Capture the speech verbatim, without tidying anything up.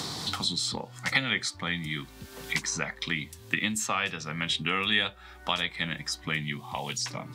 puzzle solved. I cannot explain you exactly the inside as I mentioned earlier, but I can explain you how it's done.